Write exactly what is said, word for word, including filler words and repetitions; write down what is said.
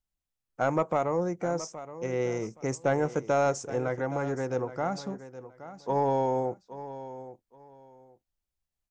Ambas paródicas eh, que están afectadas en la gran mayoría de los casos, o